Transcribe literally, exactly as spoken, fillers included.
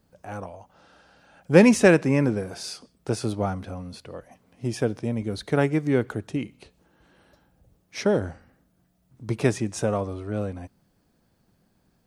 at all. Then he said at the end of this, this is why I'm telling the story. He said at the end, he goes, could I give you a critique? Sure. Because he'd said all those really nice.